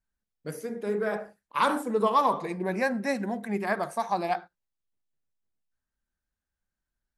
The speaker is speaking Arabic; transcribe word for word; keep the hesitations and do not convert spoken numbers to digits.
بس انت يبقى عارف ان ده غلط، لان مليان دهن ممكن يتعبك، صح ولا لا؟